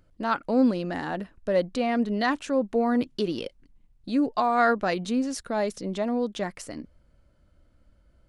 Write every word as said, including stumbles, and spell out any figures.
Not only mad, but a damned natural-born idiot. You are, by Jesus Christ and General Jackson.